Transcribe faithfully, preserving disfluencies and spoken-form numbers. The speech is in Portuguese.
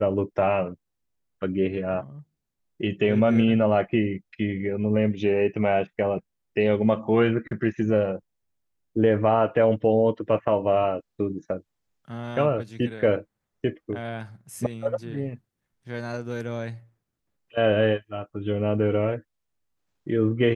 pra lutar, pra guerrear. Ah, E tem uma doideira. mina lá que, que eu não lembro direito, mas acho que ela tem alguma coisa que precisa levar até um ponto pra salvar tudo, sabe? Ah, Aquela pode crer. típica, típico. É, sim, de jornada do herói. É, é, exato, Jornada do Herói. E os